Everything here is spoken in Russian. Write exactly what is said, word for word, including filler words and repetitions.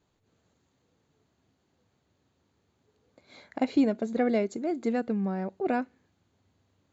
афина поздравляю тебя с девятым мая ура